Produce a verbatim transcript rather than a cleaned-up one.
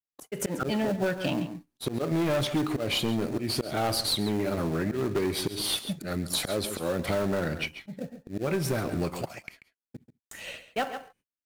It's an inner working. So let me ask you a question that Lisa asks me on a regular basis and has for our entire marriage. What does that look like? Yep.